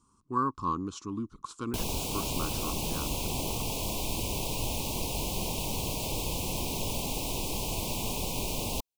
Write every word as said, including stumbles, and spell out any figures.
Whereupon Mister Lupex finished his first measure of piano.